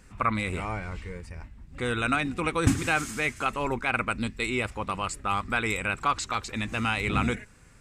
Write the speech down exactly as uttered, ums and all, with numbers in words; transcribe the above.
Miehiä. Joo, joo, kyllä se. Kyllä, no en tuleeko yhtä mitä veikkaat Oulun Kärpät nyt I F K:ta vastaan välierät kaksi kaksi ennen tämän illan nyt